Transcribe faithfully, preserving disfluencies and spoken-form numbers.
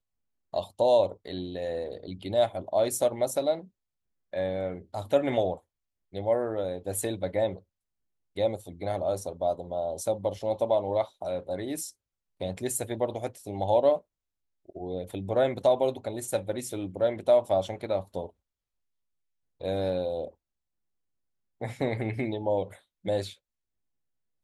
اختار ال- الجناح الايسر مثلا. آه، هختار نيمار. نيمار آه، دا سيلفا جامد، جامد في الجناح الايسر بعد ما ساب برشلونة طبعا وراح آه، باريس. كانت لسه في برضه حتة المهارة، وفي البرايم بتاعه برضه كان لسه في باريس في البرايم بتاعه، فعشان كده هختار آه، نيمار. ماشي.